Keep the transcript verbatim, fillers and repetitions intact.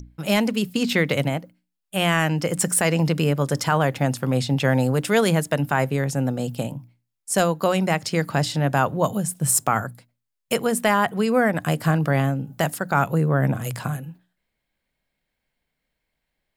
and to be featured in it. And it's exciting to be able to tell our transformation journey, which really has been five years in the making. So going back to your question about what was the spark, it was that we were an icon brand that forgot we were an icon.